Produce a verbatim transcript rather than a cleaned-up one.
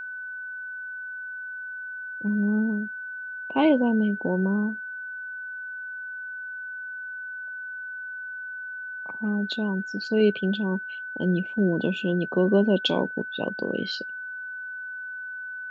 嗯，他也在美国吗？啊，这样子，所以平常，呃，你父母就是你哥哥在照顾比较多一些。